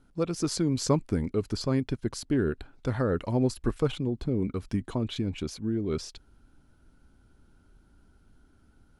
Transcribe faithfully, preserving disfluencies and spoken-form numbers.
Let us assume something of the scientific spirit, the hard, almost professional tone of the conscientious realist.